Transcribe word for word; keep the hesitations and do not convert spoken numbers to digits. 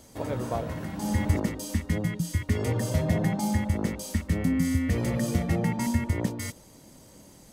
for everybody.